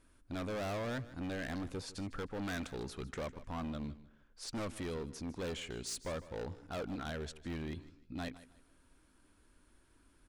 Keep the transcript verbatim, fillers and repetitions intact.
Another hour, and their amethyst and purple mantles would drop upon them. Snowfields and glaciers sparkle out in irised beauty. Night